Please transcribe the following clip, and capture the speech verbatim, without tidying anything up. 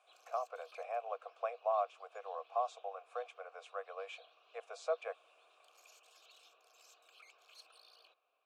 competent to handle a complaint lodged with it or a possible infringement of this regulation. If the subject